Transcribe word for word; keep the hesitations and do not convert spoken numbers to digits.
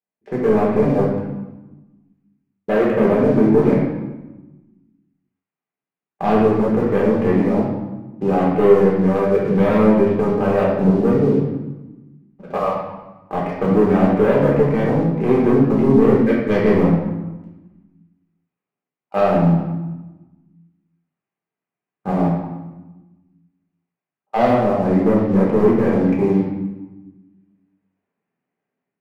ठीक है, वहाँ पे लाइट लगाने बिल्कुल है। आज मैं तो कह रही हूँ यहाँ पे मैं जिसको भाई आपको मिल जाएगी आप सब लोग यहाँ पे है। मैं तो कह रहा हूँ एक दिन सब लोग तक बैठेगा। हाँ हाँ हाँ हाँ एकदम। मैं तो वही कह रहा हूँ कि